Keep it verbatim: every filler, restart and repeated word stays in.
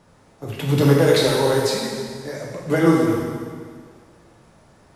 Που τον επέλεξα εγώ έτσι, βελούδινο.